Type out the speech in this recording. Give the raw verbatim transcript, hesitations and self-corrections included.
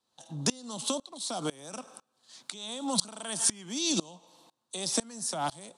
de nosotros saber que hemos recibido ese mensaje